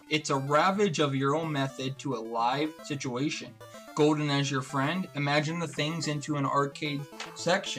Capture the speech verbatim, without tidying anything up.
It's a ravage of your own method to a live situation. Golden as your friend, imagine the things into an arcade section.